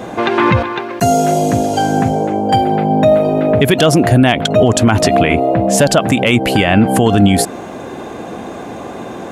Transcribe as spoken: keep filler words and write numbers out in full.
If it doesn't connect automatically, set up the A P N for the new